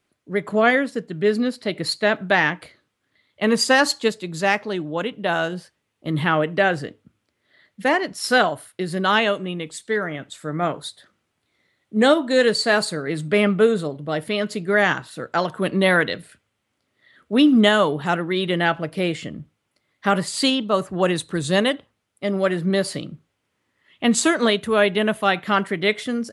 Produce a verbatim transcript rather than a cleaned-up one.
requires that the business take a step back and assess just exactly what it does and how it does it. That itself is an eye-opening experience for most. No good assessor is bamboozled by fancy graphs or eloquent narrative. We know how to read an application, how to see both what is presented and what is missing, and certainly to identify contradictions